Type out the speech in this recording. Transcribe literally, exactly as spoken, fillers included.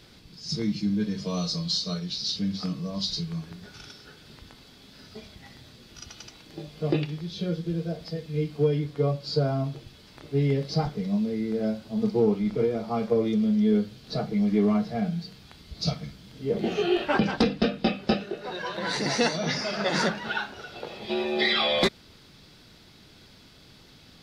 Three humidifiers on stage, the strings don't last too long. Colin, could you show us a bit of that technique where you've got um, the uh, tapping on the uh, on the board? You've got it at high volume and you're tapping with your right hand. Tapping? Yeah.